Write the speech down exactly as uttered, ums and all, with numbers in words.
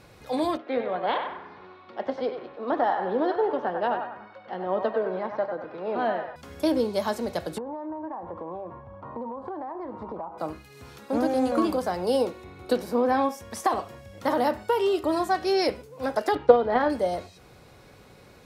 思うっていうのはね、私まだあの山田邦子さんがあの太田プロにいらっしゃった時に、はい、テレビに出始めてやっぱじゅうねんめぐらいの時にでものすごい悩んでる時期があったの。その時に邦子さんにちょっと相談をしたの。だからやっぱりこの先なんかちょっと悩んで